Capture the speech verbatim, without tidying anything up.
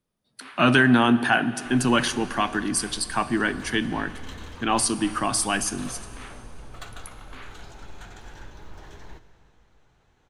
Other non-patent intellectual property, such as copyright and trademark, can also be cross-licensed.